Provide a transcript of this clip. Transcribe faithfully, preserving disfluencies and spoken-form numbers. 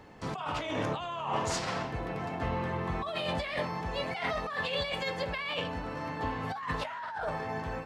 fucking art! Oh, you do? You never fucking listen to me!